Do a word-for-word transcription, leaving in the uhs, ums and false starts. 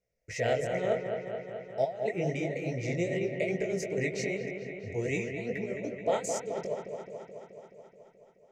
शारजान all India engineering entrance परीक्षेत बरी rank मेळोवन पास जालो तो.